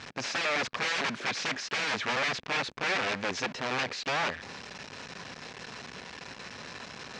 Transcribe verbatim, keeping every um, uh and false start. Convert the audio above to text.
The city was closed for six days. We must postpone our visit till next year.